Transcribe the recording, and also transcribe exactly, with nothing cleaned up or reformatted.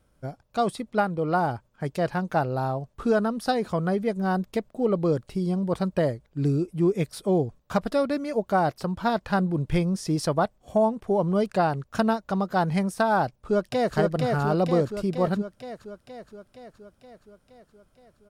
เก้าสิบล้านดอลลาร์ให้แก่ทางการลาวเพื่อนำใช้เข้าในเวียกงานเก็บกู้ระเบิดที่ยังบ่ทันแตกหรือ ยู เอ็กซ์ โอ ข้าพเจ้าได้มีโอกาสสัมภาษณ์ท่านบุญเพ็งศรีสวัสดิ์รองผู้อำนวยการคณะกรรมการแห่งชาติเพื่อแก้ไขปัญหาระเบิดที่บ่ทัน